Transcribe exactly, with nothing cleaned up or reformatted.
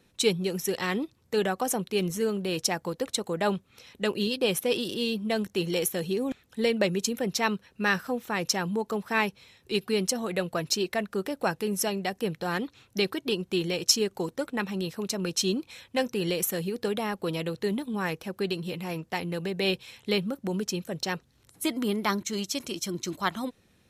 chuyển nhượng dự án, từ đó có dòng tiền dương để trả cổ tức cho cổ đông. Đồng ý để xê i i nâng tỷ lệ sở hữu lên bảy mươi chín phần trăm mà không phải chào mua công khai, ủy quyền cho Hội đồng Quản trị căn cứ kết quả kinh doanh đã kiểm toán để quyết định tỷ lệ chia cổ tức năm hai nghìn không trăm mười chín, nâng tỷ lệ sở hữu tối đa của nhà đầu tư nước ngoài theo quy định hiện hành tại en bê bê lên mức bốn mươi chín phần trăm. Diễn biến đáng chú ý trên thị trường chứng khoán hôm